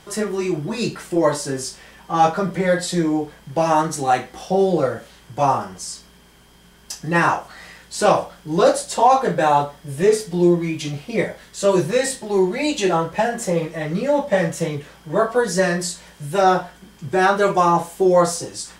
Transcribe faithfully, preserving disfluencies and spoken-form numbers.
relatively weak forces uh, compared to bonds like polar bonds. Now, so let's talk about this blue region here. So this blue region on pentane and neopentane represents the van der Waals forces.